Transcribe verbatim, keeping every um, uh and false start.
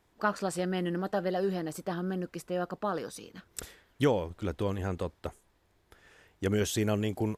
Kaksi lasia mennyt, niin mä otan vielä yhden, sitähän on mennytkin sitten jo aika paljon siinä. Joo, kyllä tuo on ihan totta. Ja myös siinä on niin kuin